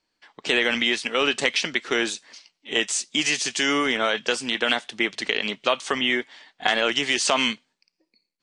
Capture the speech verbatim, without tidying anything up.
Okay, they're going to be used in early detection because it's easy to do. You know, it doesn't. You don't have to be able to get any blood from you, and it'll give you some